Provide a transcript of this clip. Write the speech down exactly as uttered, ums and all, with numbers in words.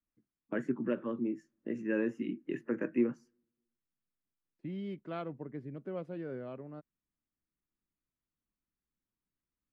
a ver si cumpla todas mis necesidades y, y expectativas. Sí, claro, porque si no te vas a llevar una